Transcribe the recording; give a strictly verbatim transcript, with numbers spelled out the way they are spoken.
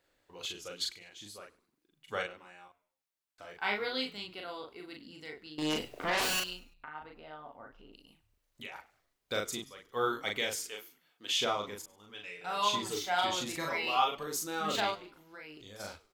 She's I just can't. She's like right up my alley. I really think it'll it would either be Gray, Abigail, or Katie. Yeah, that seems like. Or I guess if Michelle gets eliminated, oh, she's Michelle a, she's got great. a lot of personality. Michelle would be great. Yeah,